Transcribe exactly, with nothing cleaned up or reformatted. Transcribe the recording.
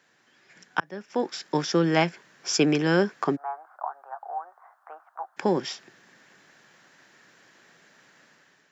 Other folks also left similar comments on their own Facebook posts.